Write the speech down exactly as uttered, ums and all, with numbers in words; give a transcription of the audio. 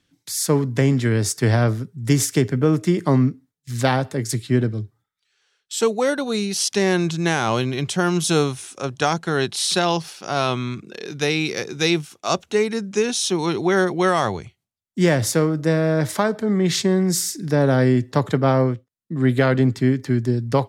so dangerous to have this capability on that executable. So where do we stand now in, in terms of, of Docker itself? Um, they they've updated this. Where where are we? Yeah. So the file permissions that I talked about regarding to, to the Docker